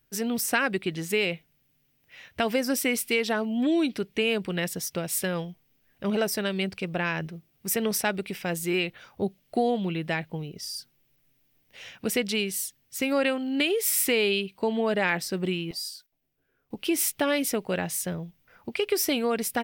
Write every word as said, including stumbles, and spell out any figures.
e não sabe o que dizer? Talvez você esteja há muito tempo nessa situação. É um relacionamento quebrado. Você não sabe o que fazer ou como lidar com isso. Você diz: Senhor, eu nem sei como orar sobre isso. O que está em seu coração? O que que o Senhor está